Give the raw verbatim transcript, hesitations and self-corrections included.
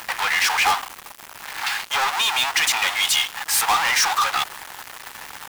多人受伤。有匿名知情人预计，死亡人数可能。